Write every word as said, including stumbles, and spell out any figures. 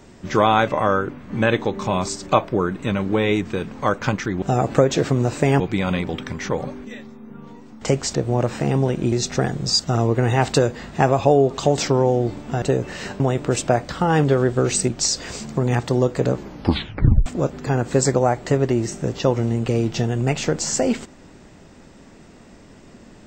drive our medical costs upward in a way that our country will, uh, approach it from the family will be unable to control. Takes to what a family eats trends. Uh, we're going to have to have a whole cultural uh, to family perspective time to reverse these. We're going to have to look at a, what kind of physical activities the children engage in and make sure it's safe.